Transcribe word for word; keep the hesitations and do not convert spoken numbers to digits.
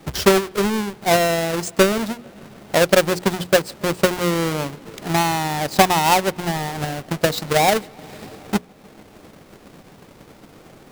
show em é, stand. A outra vez que a gente participou foi no, na, só na água, na, na, com test drive.